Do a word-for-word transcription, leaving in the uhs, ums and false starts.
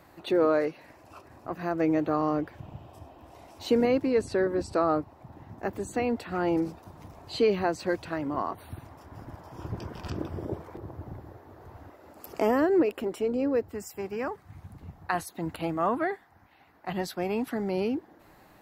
joy of having a dog. She may be a service dog. At the same time, she has her time off. And we continue with this video. Aspen came over and is waiting for me